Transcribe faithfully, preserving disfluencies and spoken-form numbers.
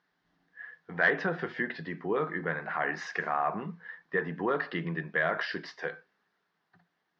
Weiter verfügte die Burg über einen Halsgraben, der die Burg gegen den Berg schützte.